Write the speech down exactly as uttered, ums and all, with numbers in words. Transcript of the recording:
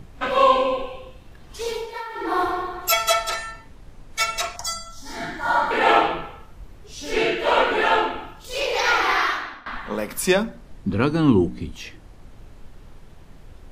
Lekcija Dragan Lukić.